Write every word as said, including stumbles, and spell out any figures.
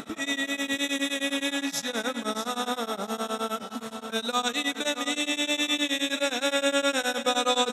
الهی بمیره برات